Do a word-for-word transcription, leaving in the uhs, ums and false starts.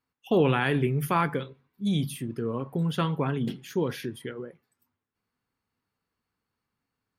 后来林发耿亦取得工商管理硕士学位。